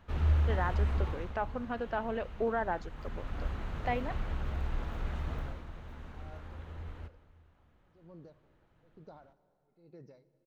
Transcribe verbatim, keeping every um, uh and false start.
রাজত্ব করি, তখন হয়তো তাহলে ওরা রাজত্ব করতো, তাই না? আর যেমন দেখো, আমরা কিন্তু হারা হেঁটে হেঁটে যাই,